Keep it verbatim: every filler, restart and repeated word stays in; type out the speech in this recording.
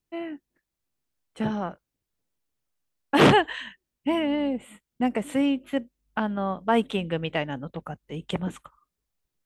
えじゃあ、ええなんかスイーツ、あの、バイキングみたいなのとかっていけますか？